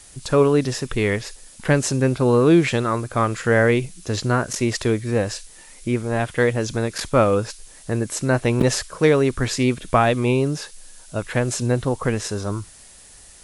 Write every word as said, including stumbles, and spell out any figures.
It totally disappears. Transcendental illusion, on the contrary, does not cease to exist, even after it has been exposed, and its nothingness clearly perceived by means of transcendental criticism.